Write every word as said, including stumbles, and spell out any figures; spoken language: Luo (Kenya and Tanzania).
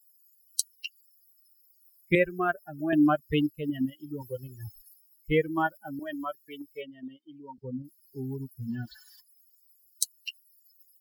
Ker mar ang'wen mar piny Kenya ne iluongo ni ng'a? Ker mar ang'wen mar piny Kenya ne iluongo ni Uhuru Kenyatta.